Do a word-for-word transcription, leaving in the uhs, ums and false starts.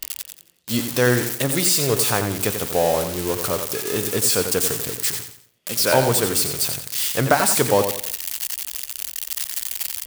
you there every single time you get the ball and you look up, it, it's a different picture. Exactly. Almost every single time. And basketball,